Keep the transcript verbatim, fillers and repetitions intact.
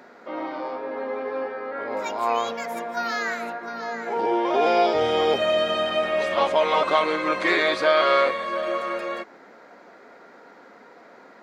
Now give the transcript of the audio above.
Sta fallo calmo in